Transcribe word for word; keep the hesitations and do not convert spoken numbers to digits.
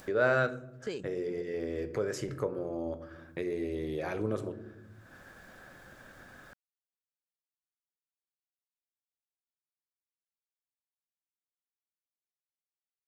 ciudad, sí. eh, puedes ir como eh, a algunos